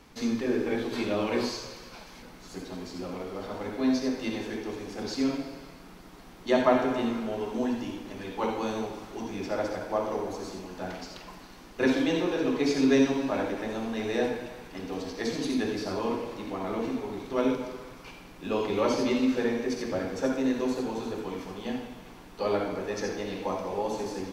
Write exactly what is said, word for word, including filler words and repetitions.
Cinte de tres osciladores, sección osciladores de baja frecuencia, tiene efectos de inserción y aparte tiene un modo multi en el cual pueden utilizar hasta cuatro voces simultáneas. Resumiéndoles lo que es el Venom para que tengan una idea, entonces es un sintetizador tipo analógico virtual. Lo que lo hace bien diferente es que para empezar tiene doce voces de polifonía, toda la competencia tiene cuatro voces,